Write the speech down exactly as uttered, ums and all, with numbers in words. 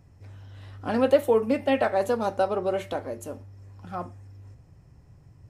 आणि मग ते फोडणीत नाही टाकायचं, भाताबरोबरच टाकायचं. हा